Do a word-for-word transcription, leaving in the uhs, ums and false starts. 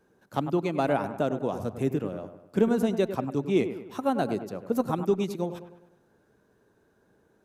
감독의 말을 안 따르고 와서 대들어요. 그러면서 이제 감독이 화가 나겠죠. 그래서 감독이 지금 화...